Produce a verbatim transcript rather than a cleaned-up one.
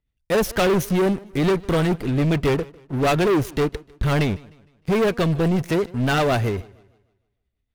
S काळीसियन electronic limited Wagle estate Thane हे या कंपनीचे नाव आहे.